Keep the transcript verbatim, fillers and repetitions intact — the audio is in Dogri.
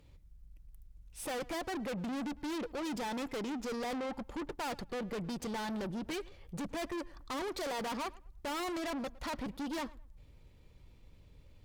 सड़कै पर गड्डियें दी भीड़ होई जाने करी जेल्लै लोक फुटपाथ पर गड्डी चलान लगी पे जित्थै कि अ'ऊं चला दा हा तां मेरा मत्था फिरकी गेआ।